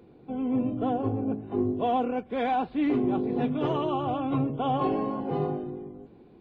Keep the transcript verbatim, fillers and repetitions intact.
Porque así, así se canta.